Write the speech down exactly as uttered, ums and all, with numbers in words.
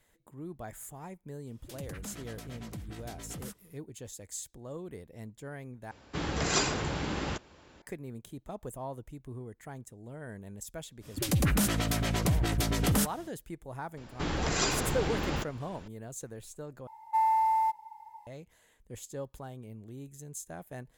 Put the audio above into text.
grew by five million players here in the U S. It, it just exploded, and during that, I couldn't even keep up with all the people who were trying to learn, and especially because a lot of those people haven't gone back. They're still working from home, you know, so they're still going. They're still playing in leagues and stuff, and